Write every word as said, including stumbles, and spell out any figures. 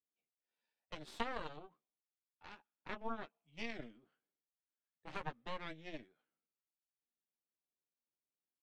And so, I, I want you to have a better you.